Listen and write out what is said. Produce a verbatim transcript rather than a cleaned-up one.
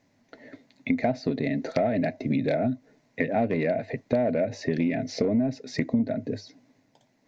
En caso de entrar en actividad, el área afectada serían zonas circundantes.